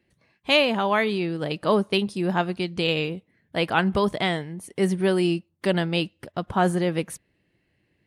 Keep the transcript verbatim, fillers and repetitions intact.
hey, how are you? Like, oh, thank you. Have a good day. Like on both ends is really going to make a positive experience.